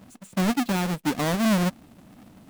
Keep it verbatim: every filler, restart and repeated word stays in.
So the job is the all-in-one